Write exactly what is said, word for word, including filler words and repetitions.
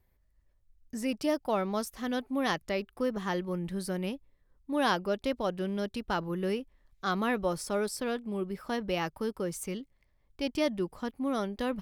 যেতিয়া কৰ্মস্থানত মোৰ আটাইতকৈ ভাল বন্ধুজনে মোৰ আগতে পদোন্নতি পাবলৈ আমাৰ বছৰ ওচৰত মোৰ বিষয়ে বেয়াকৈ কৈছিল তেতিয়া দুখত মোৰ অন্তৰ